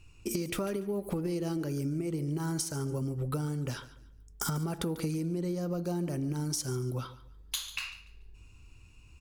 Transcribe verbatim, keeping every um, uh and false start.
etwalibwa okubeera nga y'emmere ennansangwa mu Buganda. Amatooke y'emmere y'Abaganda nnansangwa.